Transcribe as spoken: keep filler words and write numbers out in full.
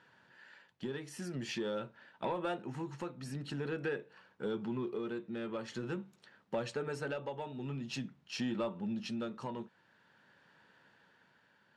Gereksizmiş ya. Ama ben ufak ufak bizimkilere de e, bunu öğretmeye başladım. Başta mesela babam bunun için çiğ lan, bunun içinden kan